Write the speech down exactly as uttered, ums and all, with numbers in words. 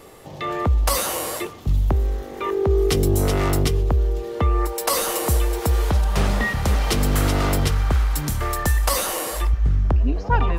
Can you stop moving?